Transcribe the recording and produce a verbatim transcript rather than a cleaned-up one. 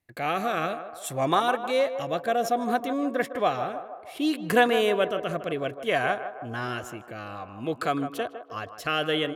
काः स्वमार्गे अवकरसंहतिं दृष्ट्वा शीघ्रमेव ततः परिवर्त्य नासिकां मुखं च आच्छादयन्।